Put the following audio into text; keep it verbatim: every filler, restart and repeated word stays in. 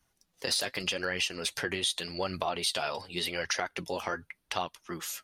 The second generation was produced in one body style, using a retractable hardtop roof.